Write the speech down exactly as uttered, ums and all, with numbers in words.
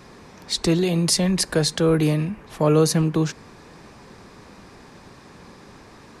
Still, Incent's custodian follows him to